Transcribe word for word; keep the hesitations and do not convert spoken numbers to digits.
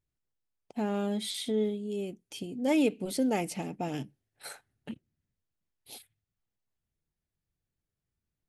它是液体，那也不是奶茶吧？